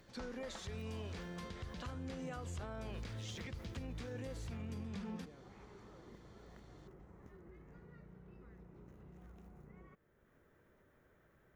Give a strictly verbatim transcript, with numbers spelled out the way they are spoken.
Töreşin, tanıy alsan, jigittin töresin.